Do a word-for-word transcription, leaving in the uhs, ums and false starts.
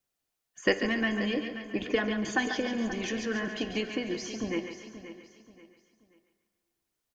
Cette même année, il termine cinquième des Jeux olympiques d'été de Sydney.